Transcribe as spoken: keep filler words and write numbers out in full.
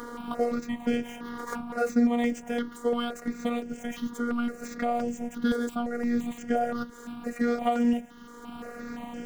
Lesson one eight step forward, consider the fishes to remove the skies, and to do this I'm going to use the scale. If you're at home,